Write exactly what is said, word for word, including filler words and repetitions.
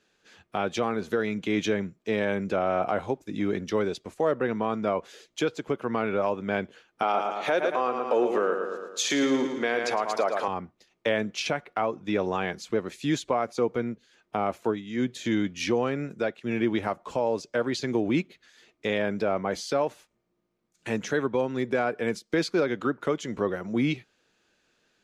Uh, John is very engaging, and uh, I hope that you enjoy this. Before I bring him on, though, just a quick reminder to all the men, uh, head on over to man talks dot com and check out the Alliance. We have a few spots open uh, for you to join that community. We have calls every single week, and uh, myself and Traver Boehm lead that, and it's basically like a group coaching program. We